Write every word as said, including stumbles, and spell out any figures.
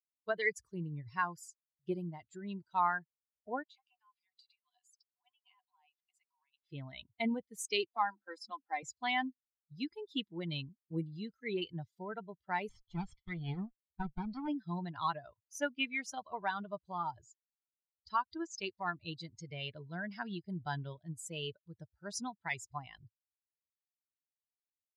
Whether it's cleaning your house, getting that dream car, or checking off your to-do list, winning at life is a great feeling. And with the State Farm Personal Price Plan, you can keep winning when you create an affordable price just for you by bundling home and auto. So give yourself a round of applause. Talk to a State Farm agent today to learn how you can bundle and save with the Personal Price Plan.